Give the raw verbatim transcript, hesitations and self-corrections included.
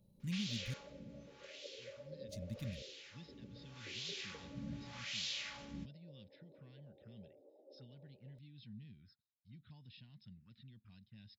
നിങ്ങൾ ചിന്തിക്കുന്നില്ല. Whether you love true crime or comedy, celebrity interviews or news, you call the shots on what's in your podcast